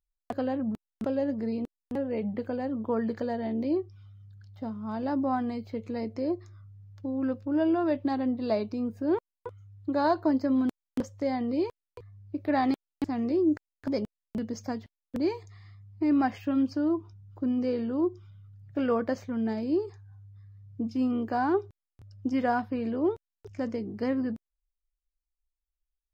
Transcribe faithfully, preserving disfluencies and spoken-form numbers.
Colour, blue colour, green colour, red colour, gold colour అండి. చాలా బాగున్నాయి చెట్లు అయితే. పూల పూలల్లో పెట్టినారండి లైటింగ్స్. ఇంకా కొంచెం ముందు వస్తే అండి ఇక్కడ అనిమల్స్ అండి, ఇంకా దగ్గర చూపిస్తా చూడండి. మష్రూమ్స్, కుందేళ్ళు, ఇక్కడ లోటస్లు ఉన్నాయి, జింక, జిరాఫీలు ఇట్లా దగ్గర